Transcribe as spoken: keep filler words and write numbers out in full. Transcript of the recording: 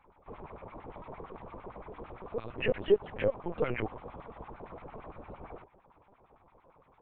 Я тебя удалю.